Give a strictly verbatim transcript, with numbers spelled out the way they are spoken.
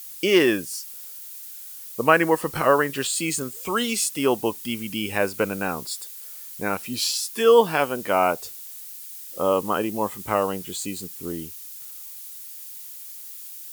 is the Mighty Morphin Power Rangers Season three Steelbook D V D has been announced. Now, if you still haven't got uh, Mighty Morphin Power Rangers Season three,